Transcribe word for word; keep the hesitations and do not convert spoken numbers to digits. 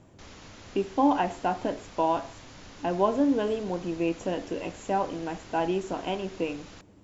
before I started sports I wasn't really motivated to excel in my studies or anything